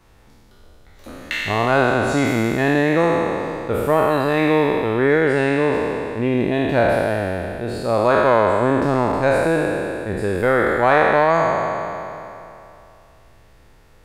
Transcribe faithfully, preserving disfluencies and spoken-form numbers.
Um, as you can see, end angle, the front is angled, the rear is angled, and you need end cap. This uh, light bar is wind tunnel tested. It's a very quiet bar.